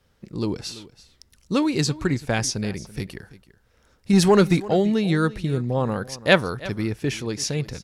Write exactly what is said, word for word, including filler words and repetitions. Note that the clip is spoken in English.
Louis. Louis is a pretty fascinating figure. He is one of the only European monarchs ever to be officially sainted.